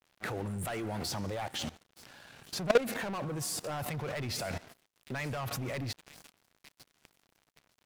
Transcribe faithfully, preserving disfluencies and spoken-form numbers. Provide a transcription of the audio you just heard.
call, and they want some of the action. So they've come up with this uh, thing called Eddystone, named after the Eddystone